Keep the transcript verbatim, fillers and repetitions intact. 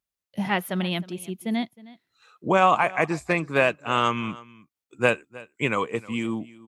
has so many empty seats in it? Well, I, I just think that um, that you know, if you